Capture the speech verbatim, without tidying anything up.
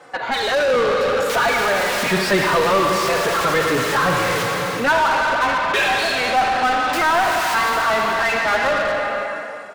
Hello, Siren. You should say hello, Santa Clarita is dying. No, I, I, I made that fun cat. I'm, I'm, I'm kind of